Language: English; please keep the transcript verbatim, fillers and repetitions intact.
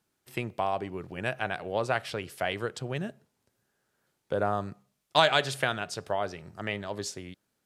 think Barbie would win it, and it was actually favourite to win it. But um, I, I just found that surprising. I mean, obviously,